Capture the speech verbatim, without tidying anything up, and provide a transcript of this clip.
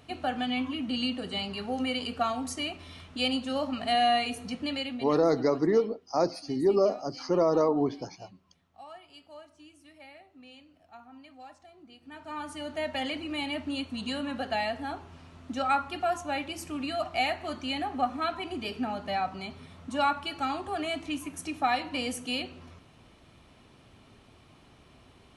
Permanently delete हो जाएंगे वो मेरे अकाउंट से, यानी जो इस जितने मेरे ورا गब्रियल आज चीला अखरारा उस्ताशान। और एक और चीज जो है मेन, हमने वॉच टाइम देखना कहाँ से होता है, पहले भी मैंने अपनी एक वीडियो में बताया था। जो आपके पास वाई टी स्टूडियो ऐप होती है ना, वहाँ पे नहीं देखना होता है आपने। जो आपके अकाउंट होने हैं थ्री सिक्सटी फाइव डेज के,